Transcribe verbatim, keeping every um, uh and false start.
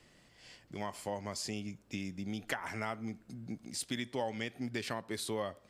de uma forma assim, de, de me encarnar me, espiritualmente, me deixar uma pessoa